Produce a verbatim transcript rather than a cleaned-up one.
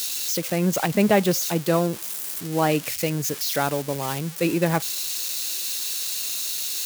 things. I think I just, I don't like things that straddle the line. They either have